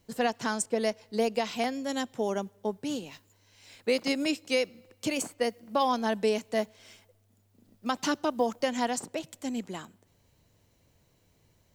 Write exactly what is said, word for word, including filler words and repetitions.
för att han skulle lägga händerna på dem och be. Vet du, mycket kristet barnarbete, man tappar bort den här aspekten ibland.